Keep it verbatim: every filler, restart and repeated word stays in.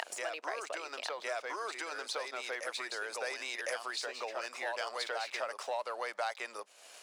Yeah, money Brewers price doing themselves yeah, Brewers doing themselves no favors either, as they need every single win here down the stretch to try to claw their way back into the